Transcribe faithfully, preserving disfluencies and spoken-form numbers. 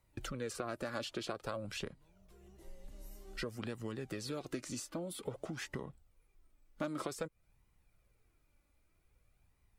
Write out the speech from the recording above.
تونه ساعت هشت شب تموم شه. Je voulais voler des heures d'existence au couche-tôt. من میخواستم